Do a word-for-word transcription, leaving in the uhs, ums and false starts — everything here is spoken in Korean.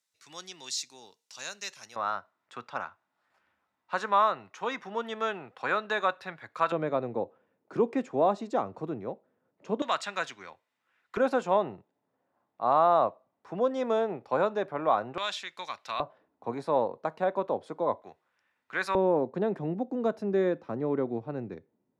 부모님 모시고 더현대 다녀와. 좋더라. 하지만 저희 부모님은 더현대 같은 백화점에 가는 거 그렇게 좋아하시지 않거든요. 저도 마찬가지고요. 그래서 전 아, 부모님은 더현대 별로 안 좋아하실 것 같아. 거기서 딱히 할 것도 없을 것 같고. 그래서 그냥 경복궁 같은 데 다녀오려고 하는데